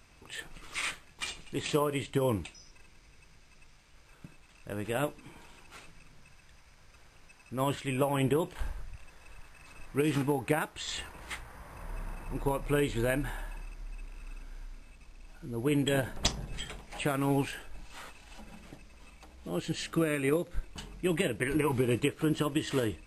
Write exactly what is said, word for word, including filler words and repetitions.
This side is done. There we go. Nicely lined up. Reasonable gaps. I'm quite pleased with them. And the window channels nice and squarely up. You'll get a bit, a little bit of difference, obviously.